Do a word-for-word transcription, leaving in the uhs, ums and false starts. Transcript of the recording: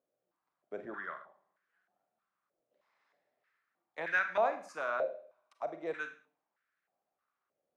But here we are. And that mindset, I began to